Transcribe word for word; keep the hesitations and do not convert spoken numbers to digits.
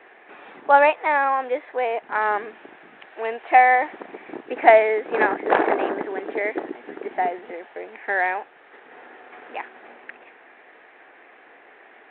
Well, right now I'm just with um Winter because, you know, since her name is Winter, I just decided to bring her out. Yeah.